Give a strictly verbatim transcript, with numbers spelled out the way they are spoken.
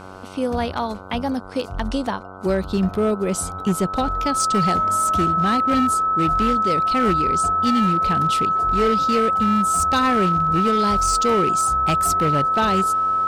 feel like, oh, I'm gonna quit, I've give up. Work in Progress is a podcast to help skilled migrants rebuild their careers in a new country. You'll hear inspiring real-life stories, expert advice,